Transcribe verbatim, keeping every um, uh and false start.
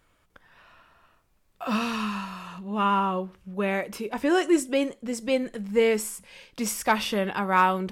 Oh, wow. Where to? I feel like there's been there's been this discussion around